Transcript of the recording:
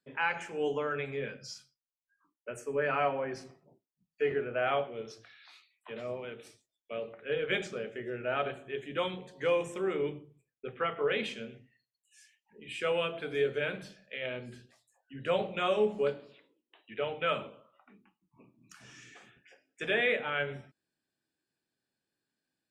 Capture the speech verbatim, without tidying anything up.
actual learning is. That's the way I always figured it out was, you know, if, well, eventually I figured it out. If, if you don't go through the preparation, you show up to the event and you don't know what you don't know. Today I'm